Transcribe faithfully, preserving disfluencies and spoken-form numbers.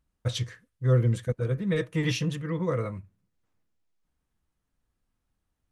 açık gördüğümüz kadarıyla değil mi? Hep girişimci bir ruhu var adamın.